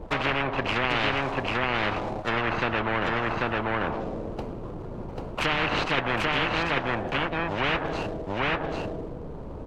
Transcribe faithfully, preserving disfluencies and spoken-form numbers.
Beginning to drive, beginning to drive early Sunday morning, early Sunday morning. Christ had been, Christ had been beaten, whipped, whipped,